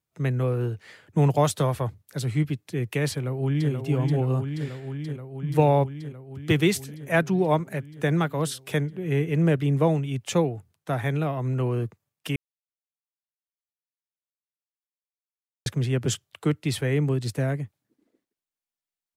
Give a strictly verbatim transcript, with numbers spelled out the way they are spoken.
med noget, nogle råstoffer, altså hyppigt øh, gas eller olie eller i de olie, områder. Eller olie, eller olie, eller olie, Hvor eller olie, bevidst olie, er du om, at Danmark også kan øh, ende med at blive en vogn i et tog, der handler om noget, skal man sige, at beskytte de svage mod de stærke?